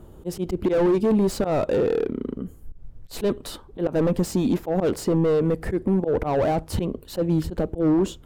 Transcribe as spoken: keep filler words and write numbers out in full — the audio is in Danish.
Jeg siger, det bliver jo ikke lige så øh, slemt, eller hvad man kan sige, i forhold til med, med køkken, hvor der jo er ting, service, der bruges.